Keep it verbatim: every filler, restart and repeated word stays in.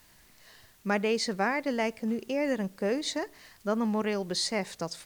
Maar deze waarden lijken nu eerder een keuze dan een moreel besef dat